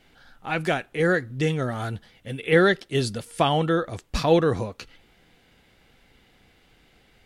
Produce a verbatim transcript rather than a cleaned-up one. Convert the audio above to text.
I've got Eric Dinger on, and Eric is the founder of Powderhook.